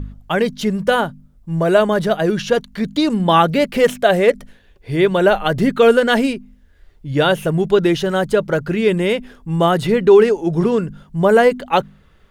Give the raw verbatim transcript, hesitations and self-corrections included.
आणि चिंता मला माझ्या आयुष्यात किती मागे खेचताहेत हे मला आधी कळलं नाही. या समुपदेशनाच्या प्रक्रियेने माझे डोळे उघडून मला एक आक